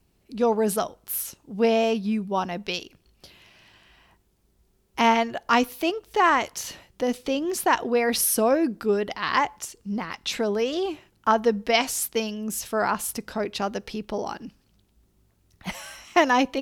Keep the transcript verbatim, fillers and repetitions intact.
your results, where you want to be. And I think that the things that we're so good at naturally are the best things for us to coach other people on. And I think